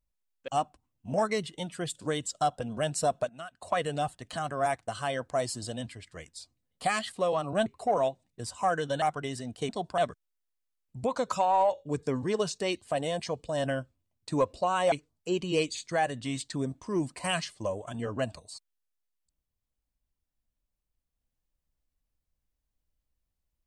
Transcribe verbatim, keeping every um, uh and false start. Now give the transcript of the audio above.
Up, mortgage interest rates up and rents up, but not quite enough to counteract the higher prices and interest rates. Cash flow on rent Coral is harder than properties in Capital Private. Book a call with the Real Estate Financial Planner to apply eighty-eight strategies to improve cash flow on your rentals.